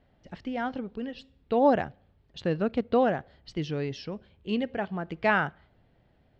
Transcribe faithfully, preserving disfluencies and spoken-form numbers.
Αυτοί οι άνθρωποι που είναι τώρα, στο εδώ και τώρα στη ζωή σου, είναι πραγματικά